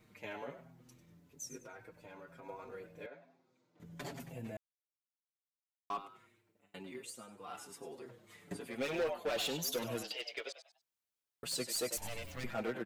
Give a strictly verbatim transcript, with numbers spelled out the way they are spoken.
camera. You can see the backup camera come on right there. And then and your sunglasses holder. So if you have any more questions, don't hesitate to give us six six nine eight three hundred or